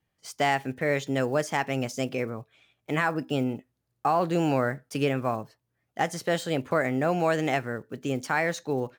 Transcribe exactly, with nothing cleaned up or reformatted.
staff, and parish know what's happening at Saint Gabriel and how we can all do more to get involved. That's especially important, no more than ever, with the entire school